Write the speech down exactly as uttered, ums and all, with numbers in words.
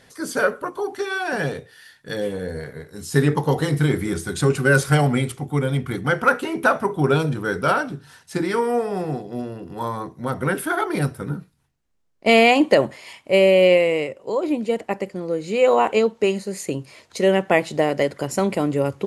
que serve para qualquer. É, seria para qualquer entrevista, que se eu estivesse realmente procurando emprego. Mas para quem está procurando de verdade, seria um- um- uma, uma grande ferramenta, né? É, então, é, hoje em dia a tecnologia, eu, eu penso assim, tirando a parte da, da educação, que é onde eu atuo,